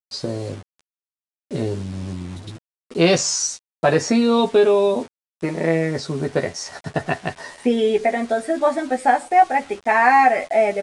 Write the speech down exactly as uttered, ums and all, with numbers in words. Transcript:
Entonces, eh, es parecido, pero tiene sus diferencias. Sí, pero entonces vos empezaste a practicar eh,